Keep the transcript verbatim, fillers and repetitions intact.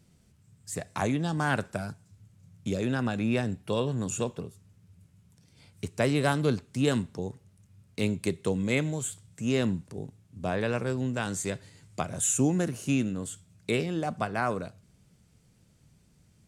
O sea, hay una Marta y hay una María en todos nosotros. Está llegando el tiempo en que tomemos tiempo, valga la redundancia, para sumergirnos en la palabra.